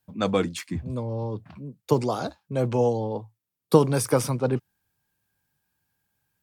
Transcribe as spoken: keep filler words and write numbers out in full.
na balíčky? No, tohle, nebo to dneska jsem tady